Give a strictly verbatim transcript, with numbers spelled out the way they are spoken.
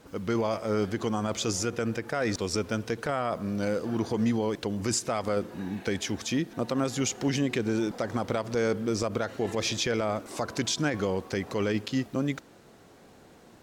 była wykonana przez Z N T K i to Z N T K uruchomiło tą wystawę tej ciuchci. Natomiast już później, kiedy tak naprawdę zabrakło właściciela faktycznego tej kolejki, no nikt